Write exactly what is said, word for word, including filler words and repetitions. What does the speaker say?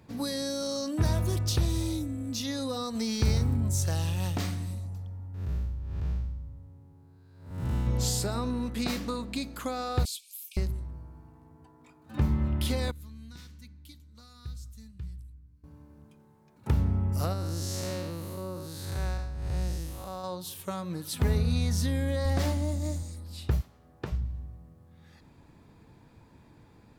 We'll never change you on the inside. Some people get cross with it. Careful not to get lost in it. Others falls from its razor edge.